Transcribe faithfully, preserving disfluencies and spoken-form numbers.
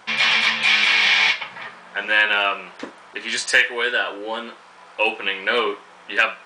And then um, if you just take away that one opening note, you have